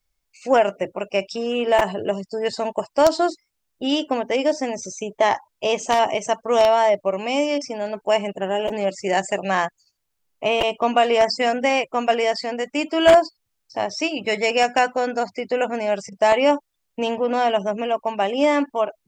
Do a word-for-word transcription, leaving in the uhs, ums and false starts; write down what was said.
fuerte, porque aquí las- los estudios son costosos y como te digo, se necesita esa, esa prueba de por medio y si no, no puedes entrar a la universidad a hacer nada. Eh, convalidación de, convalidación de títulos, o sea, sí, yo llegué acá con dos títulos universitarios, ninguno de los dos me lo convalidan por